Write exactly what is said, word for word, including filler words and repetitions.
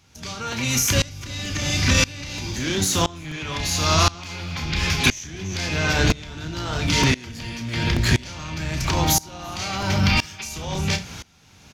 Bana hissettirdikleri bugün son gün olsa, düşünmeden yanına gelirdim. Yarın kıyamet kopsa, son